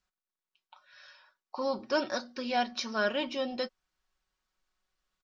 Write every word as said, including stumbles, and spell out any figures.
Клубдун ыктыярчылары жөнүндө